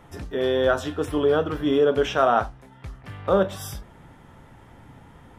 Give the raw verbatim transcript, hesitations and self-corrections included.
é, as dicas do Leandro Vieira, meu xará. Antes,